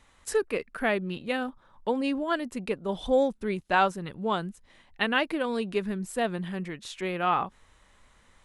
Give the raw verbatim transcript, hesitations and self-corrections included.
"Took it," cried Mitya. "Only he wanted to get the whole three thousand at once, and I could only give him seven hundred straight off."